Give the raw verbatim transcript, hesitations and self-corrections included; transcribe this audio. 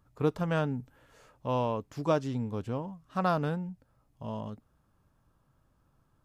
그렇다면 어, 두 가지인 거죠. 하나는 어,